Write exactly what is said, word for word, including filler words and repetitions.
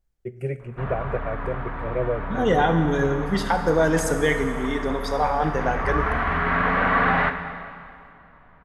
الجيل الجديد عندك عجان بالكهرباء لا والكلام يا ده. عم، مفيش حد بقى لسه بيعجن بايده. انا بصراحه عندي العجان